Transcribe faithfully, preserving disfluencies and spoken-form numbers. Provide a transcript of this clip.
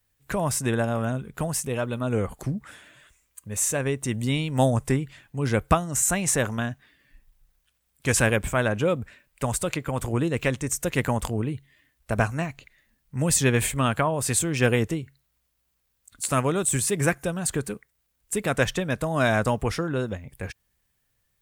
considérablement, considérablement leur coût. Mais si ça avait été bien monté, moi je pense sincèrement que ça aurait pu faire la job. Ton stock est contrôlé, la qualité de stock est contrôlée. Tabarnak. Moi, si j'avais fumé encore, c'est sûr que j'aurais été. Tu t'en vas là, tu sais exactement ce que tu as. Tu sais, quand t'achetais, mettons, à ton pusher, là, ben,